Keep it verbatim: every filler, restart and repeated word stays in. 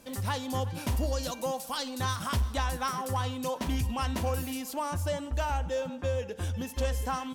Time up, who you go find a hot gal and wine up. Big man police want send guard them bed. Me stress and